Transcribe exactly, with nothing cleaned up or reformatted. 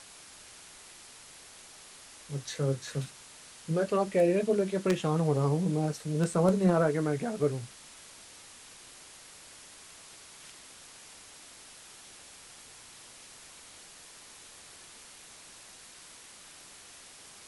अच्छा अच्छा। मैं थोड़ा कैरियर को लेके परेशान हो रहा हूँ, मैं मुझे समझ नहीं आ रहा कि मैं क्या करूँ।